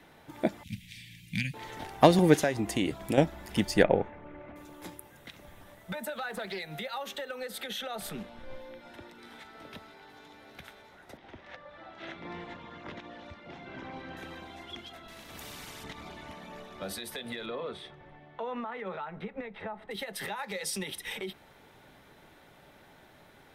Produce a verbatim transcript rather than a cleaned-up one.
Ausrufezeichen T, ne? Gibt's hier auch. Bitte weitergehen, die Ausstellung ist geschlossen. Was ist denn hier los? Oh Majoran, gib mir Kraft, ich ertrage es nicht. Ich...